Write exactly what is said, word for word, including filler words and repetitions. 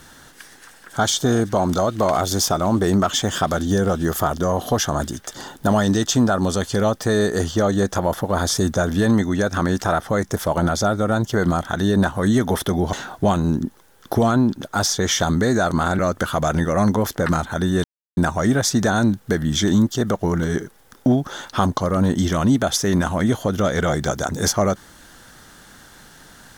هشت بامداد با عرض سلام به این بخش خبری رادیو فردا خوش آمدید. نماینده چین در مذاکرات احیای توافق هسته‌ای در وین میگوید همه طرف‌ها اتفاق نظر دارند که به مرحله نهایی گفتگوها وان کوان عصر شنبه در محلات به خبرنگاران گفت به مرحله نهایی رسیدند، به ویژه اینکه به قول او همکاران ایرانی بسته نهایی خود را ارائه دادند. اظهارات